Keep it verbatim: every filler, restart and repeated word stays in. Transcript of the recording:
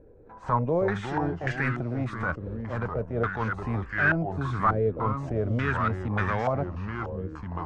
São dois. Esta entrevista era para ter acontecido antes, vai acontecer mesmo em cima da hora.